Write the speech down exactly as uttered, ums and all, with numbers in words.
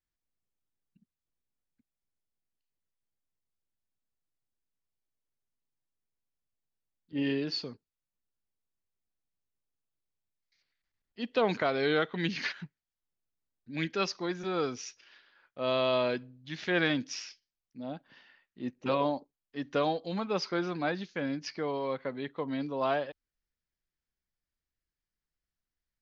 Isso. Então, cara, eu já comi muitas coisas ah, diferentes, né? Então, então, uma das coisas mais diferentes que eu acabei comendo lá